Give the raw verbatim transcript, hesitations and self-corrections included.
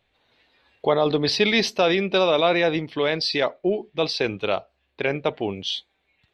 Quan el domicili està dintre de l'àrea d'influència u del centre: trenta punts.